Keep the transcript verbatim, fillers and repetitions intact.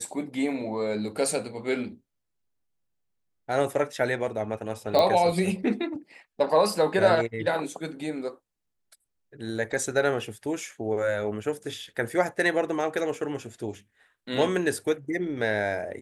سكويد جيم ولوكاسا دي بابيل. انا ما اتفرجتش عليه برضه عامه اصلا طب الكاسه عظيم. بصراحه. طب خلاص لو كده احكي لي يعني عن سكويد جيم ده. الكاسه ده انا ما شفتوش و- وما شفتش، كان في واحد تاني برضه معاهم كده مشهور ما شفتوش. امم. المهم ان سكواد جيم